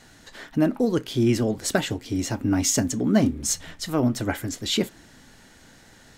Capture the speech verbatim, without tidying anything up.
And then all the keys, all the special keys, have nice sensible names. So if I want to reference the shift